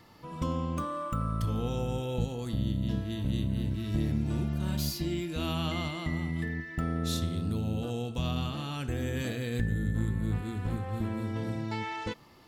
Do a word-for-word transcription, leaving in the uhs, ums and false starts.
遠い昔が忍ばれる